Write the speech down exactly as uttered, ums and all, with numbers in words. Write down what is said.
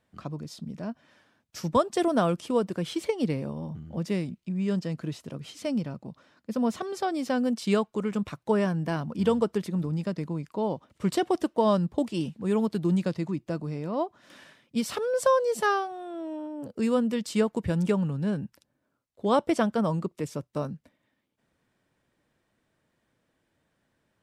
가보겠습니다. 두 번째로 나올 키워드가 희생이래요. 음. 어제 이 위원장이 그러시더라고요. 희생이라고. 그래서 뭐 삼선 이상은 지역구를 좀 바꿔야 한다. 뭐 이런 음. 것들 지금 논의가 되고 있고 불체포 특권 포기 뭐 이런 것도 논의가 되고 있다고 해요. 이 삼선 이상 의원들 지역구 변경론은 그 앞에 잠깐 언급됐었던